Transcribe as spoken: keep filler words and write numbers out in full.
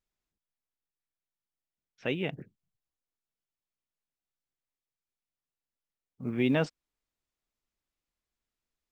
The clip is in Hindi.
सही है। वीनस।